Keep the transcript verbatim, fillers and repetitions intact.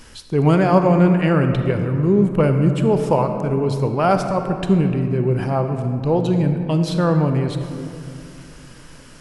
They went out on an errand together, moved by a mutual thought that it was the last opportunity they would have of indulging in unceremonious